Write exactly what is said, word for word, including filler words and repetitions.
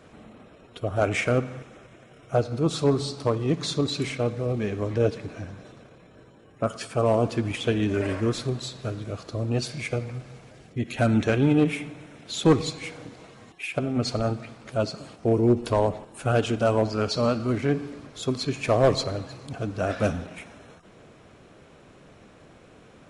تا هر شب از دو ثلث تا یک ثلث شب را به عبادت می‌کنند. وقتی فراغت بیشتری داره دو ثلث، بعضی وقتها نصف شب، یه کمترینش ثلث شب. شب مثلا از غروب تا فجر دوازده ساعت باشه، ثلثش چهار ساعت حداقلش.